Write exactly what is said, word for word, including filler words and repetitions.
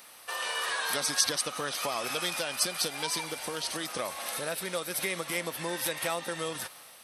Because it's just the first foul. In the meantime, Simpson missing the first free throw. And as we know, this game a game of moves and counter moves.